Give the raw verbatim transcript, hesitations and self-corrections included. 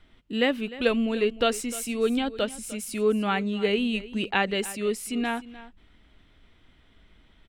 Levi kple mu le tɔsisiwo nye tɔsisi siwo nɔ anyi ɣeyiɣi kpui aɖe siwo sina